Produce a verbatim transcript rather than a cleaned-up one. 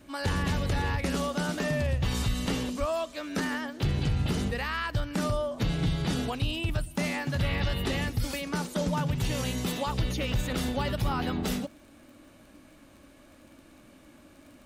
My life was dragging over me, a broken man that I don't know. Won't even stand, that never stands to be my soul. Why we're chilling, why we're chasing, why the bottom.